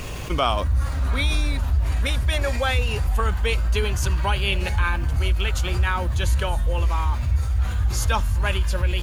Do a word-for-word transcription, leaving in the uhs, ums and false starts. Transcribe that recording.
about? We've, we've been away for a bit doing some writing, and we've literally now just got all of our stuff ready to release.